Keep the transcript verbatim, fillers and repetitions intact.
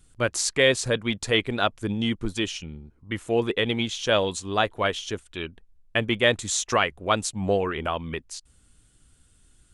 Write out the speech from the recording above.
But scarce had we taken up the new position before the enemy's shells likewise shifted and began to strike once more in our midst.